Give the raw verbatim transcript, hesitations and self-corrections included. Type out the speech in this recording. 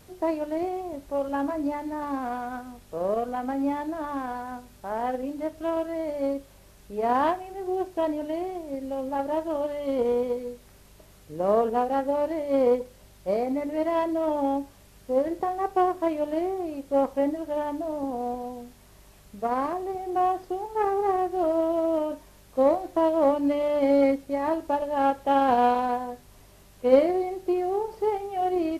Vayolé por la mañana, por la mañana, jardín de flores, y a mí me gustan, yolé, los labradores. Los labradores en el verano sueltan la paja, yolé, y cogen el grano. Vale más un labrador con zagones y alpargatas que veintiún señoritas